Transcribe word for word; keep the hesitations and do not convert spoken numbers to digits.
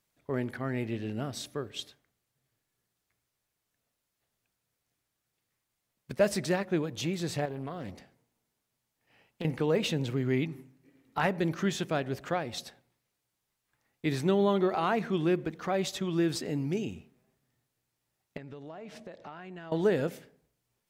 or incarnated in us first. But that's exactly what Jesus had in mind. In Galatians we read, I've been crucified with Christ. It is no longer I who live, but Christ who lives in me. And the life that I now live,